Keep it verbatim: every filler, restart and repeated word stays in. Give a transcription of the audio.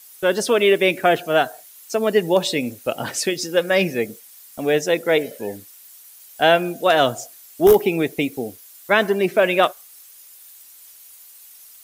So I just want you to be encouraged by that. Someone did washing for us, which is amazing. And we're so grateful. Um, what else? Walking with people. Randomly phoning up